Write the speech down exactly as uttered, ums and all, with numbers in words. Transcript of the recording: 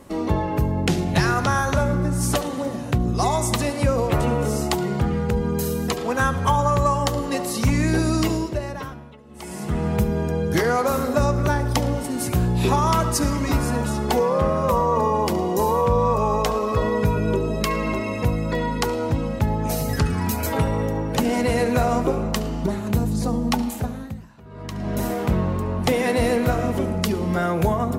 Now my love is somewhere lost in your kiss. When I'm all alone, it's you that I miss. Girl, a love like yours is hard to resist. Whoa, Penny lover, my love's on fire. Penny lover, you're my one